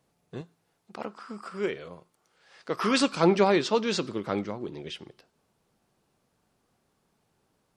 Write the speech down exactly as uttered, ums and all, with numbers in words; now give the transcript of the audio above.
네? 바로 그, 그거예요. 그러니까 그것을 강조하여 서두에서부터 그걸 강조하고 있는 것입니다.